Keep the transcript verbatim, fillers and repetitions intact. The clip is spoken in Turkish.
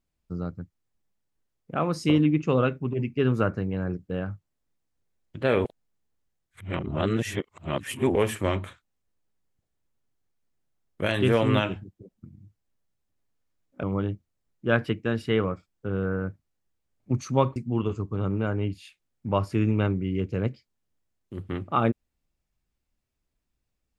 zaten. Ya ama sihirli güç olarak bu dediklerim zaten genellikle ya. Bir de yanlış yapıştı Oşbank. Bence Kesinlikle. onlar Yani böyle gerçekten şey var. Ee, uçmak burada çok önemli. Hani hiç bahsedilmeyen bir yetenek. hı hı. Aynı